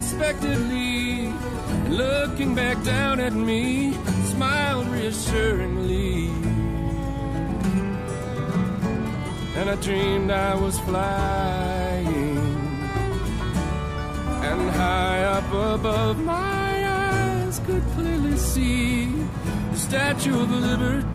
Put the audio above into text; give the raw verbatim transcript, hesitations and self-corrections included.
Unexpectedly, looking back down at me, smiled reassuringly. And I dreamed I was flying, and high up above my eyes could clearly see the Statue of Liberty.